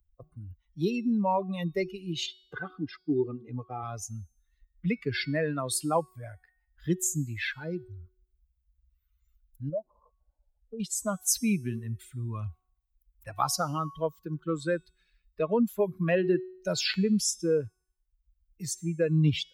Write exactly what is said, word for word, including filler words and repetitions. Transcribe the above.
Jeden Morgen entdecke ich Drachenspuren im Rasen. Blicke schnellen aus Laubwerk, ritzen die Scheiben. Noch riecht's nach Zwiebeln im Flur. Der Wasserhahn tropft im Klosett. Der Rundfunk meldet, das Schlimmste ist wieder nicht